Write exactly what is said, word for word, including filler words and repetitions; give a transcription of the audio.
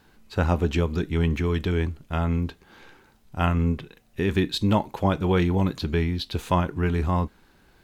to have a job that you enjoy doing, and and if it's not quite the way you want it to be, is to fight really hard.